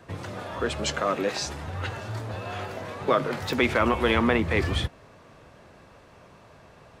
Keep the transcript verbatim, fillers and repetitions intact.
Christmas card list. Well, to be fair, I'm not really on many people's.